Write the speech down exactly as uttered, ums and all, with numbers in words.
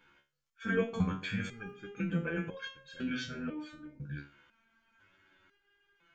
Für Lokomotiven entwickelte Maybach spezielle schnell laufende Modelle.